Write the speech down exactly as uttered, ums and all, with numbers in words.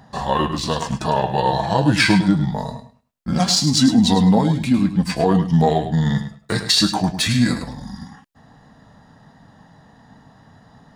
Halbe Sachen-Taba habe ich schon immer. Lassen Sie unseren neugierigen Freund morgen exekutieren.